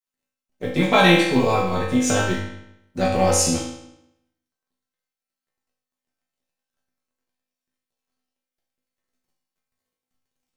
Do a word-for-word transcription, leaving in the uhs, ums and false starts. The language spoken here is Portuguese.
Eu tenho parente por lá agora, quem sabe da próxima.